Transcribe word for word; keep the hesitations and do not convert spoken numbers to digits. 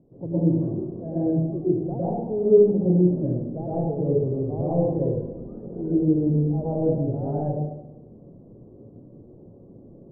And it is that same commitment that has resulted in our desire